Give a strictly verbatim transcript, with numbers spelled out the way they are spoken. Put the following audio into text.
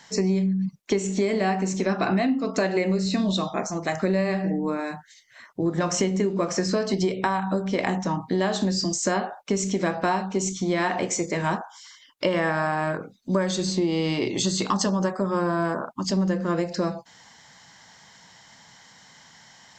se dire qu'est-ce qui est là, qu'est-ce qui va pas. Même quand tu as de l'émotion, genre par exemple de la colère ou, euh, ou de l'anxiété ou quoi que ce soit, tu dis ah ok attends, là je me sens ça, qu'est-ce qui va pas, qu'est-ce qu'il y a, et cetera. Et euh, ouais, je suis je suis entièrement d'accord euh, entièrement d'accord avec toi.